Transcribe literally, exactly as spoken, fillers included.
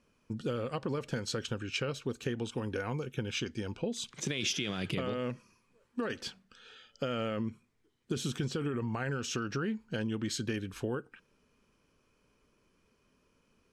the upper left-hand section of your chest with cables going down that can initiate the impulse. It's an H D M I cable. Uh, right. Um, this is considered a minor surgery, and you'll be sedated for it.